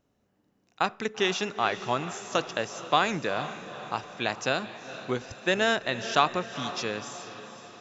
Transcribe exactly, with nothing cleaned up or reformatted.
Application icons such as Finder are flatter, with thinner and sharper features.